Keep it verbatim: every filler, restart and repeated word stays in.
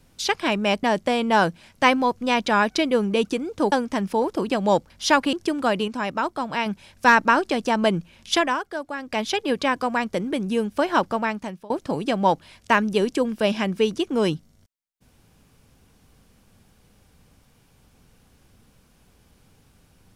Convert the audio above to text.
sát hại mẹ en tê en tại một nhà trọ trên đường D chín thuộc Tân thành phố Thủ Dầu Một. Sau khi Chung gọi điện thoại báo công an và báo cho cha mình, sau đó cơ quan cảnh sát điều tra công an tỉnh Bình Dương phối hợp công an thành phố Thủ Dầu Một tạm giữ Chung về hành vi giết người.